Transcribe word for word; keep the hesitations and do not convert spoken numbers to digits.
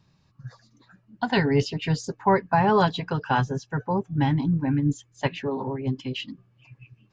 Other researchers support biological causes for both men and women's sexual orientation.